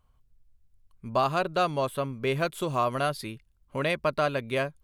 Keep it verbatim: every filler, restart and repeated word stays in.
ਬਾਹਰ ਦਾ ਮੌਸਮ ਬੇਹੱਦ ਸੁਹਾਵਣਾ ਸੀ, ਹੁਣੇ ਪਤਾ ਲੱਗਿਆ.